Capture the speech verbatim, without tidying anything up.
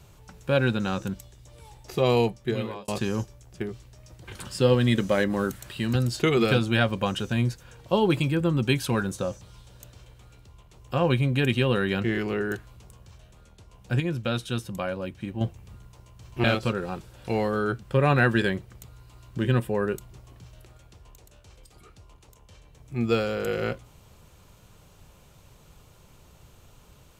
Better than nothing. So, yeah, we lost, lost two. Two. So we need to buy more humans. Two of them. Because we have a bunch of things. Oh, we can give them the big sword and stuff. Oh, we can get a healer again. Healer. I think it's best just to buy, like, people. Yes. Yeah, put it on. Or... Put on everything. We can afford it. The...